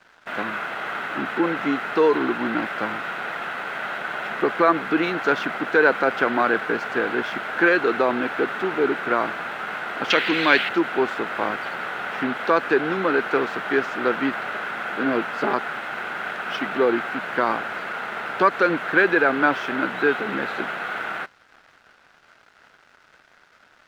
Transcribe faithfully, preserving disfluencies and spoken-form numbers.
Împun viitorul în mâna Ta și proclam dorința și puterea Ta cea mare peste ele și cred, Doamne, că Tu vei lucra așa cum numai Tu poți să faci și în toate numele Tău să fie slăvit, înălțat și glorificat. Toată încrederea mea și nădejdea mea este